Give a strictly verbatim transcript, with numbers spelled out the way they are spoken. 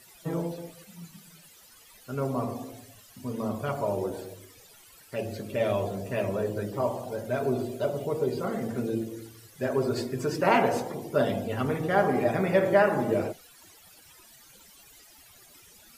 I know my when my papa was had some cows and cattle, they they talked that that was that was what they sang because it, that was a it's a status thing. You know, how many cattle you got? How many heavy cattle you got?